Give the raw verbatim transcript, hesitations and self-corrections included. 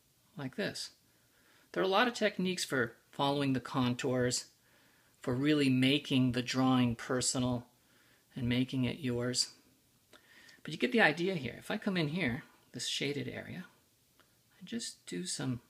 like this. There are a lot of techniques for following the contours, for really making the drawing personal and making it yours. But you get the idea here. If I come in here, this shaded area, I just do some